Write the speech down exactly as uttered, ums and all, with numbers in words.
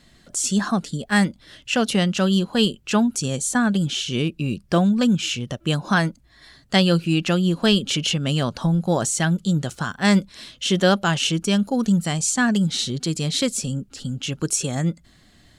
七号提案授权州议会终结夏令时与冬令时的变换，但由于州议会迟迟没有通过相应的法案，使得把时间固定在夏令时这件事情停滞不前。